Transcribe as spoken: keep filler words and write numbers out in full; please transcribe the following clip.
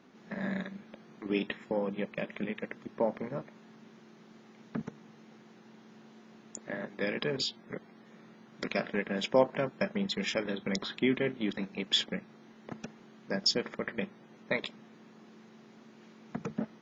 and wait for your calculator to be popping up, and there it is. The calculator has popped up. That means your shell has been executed using Apespring. That's it for today. Thank you.